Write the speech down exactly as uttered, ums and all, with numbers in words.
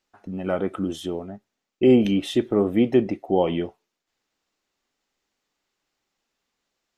nella reclusione, egli si provvide di cuoio.